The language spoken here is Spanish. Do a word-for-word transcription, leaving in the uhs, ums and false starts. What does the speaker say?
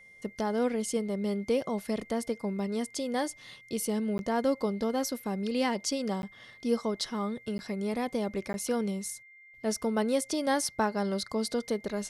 aceptado recientemente ofertas de compañías chinas y se ha mudado con toda su familia a China, dijo Chang, ingeniera de aplicaciones. Las compañías chinas pagan los costos de traslado